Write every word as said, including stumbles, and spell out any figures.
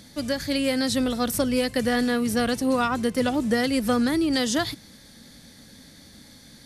الداخلية نجم الغرصلي أكد أن وزارته أعدت العدة لضمان نجاح